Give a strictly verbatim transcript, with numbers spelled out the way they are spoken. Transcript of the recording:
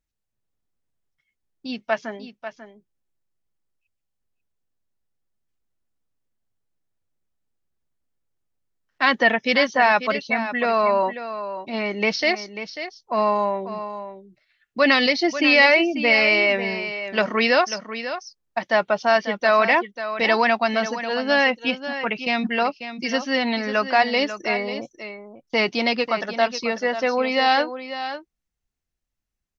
Y pasan, y pasan. Ah, ¿te refieres ah, ¿te a, por refieres ejemplo, a, por ejemplo eh, leyes? Eh, ¿Leyes? O... o... Bueno, leyes bueno, sí leyes hay sí de, de los ruidos, los ruidos, hasta pasada hasta cierta, pasada hora, cierta hora, pero bueno, cuando pero se bueno, trata cuando de se fiestas, de por fiestas, ejemplo, por ejemplo, si se hacen en si locales, en locales eh, eh, se tiene que contratar sí o sí de seguridad, seguridad